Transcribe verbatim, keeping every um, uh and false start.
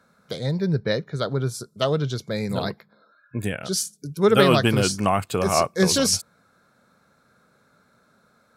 the end in the bed, because that would have that would have just been no. like, yeah, just it would have been like been this, a knife to the it's, heart. It's just.